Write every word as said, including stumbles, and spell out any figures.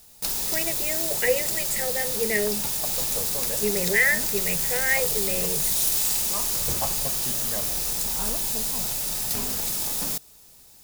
point of view, I usually tell them, you know, you may laugh, you may cry, you may...